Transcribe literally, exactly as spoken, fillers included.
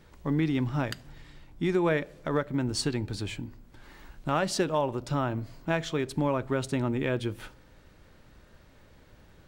or medium height. Either way, I recommend the sitting position. Now, I sit all of the time. Actually, it's more like resting on the edge of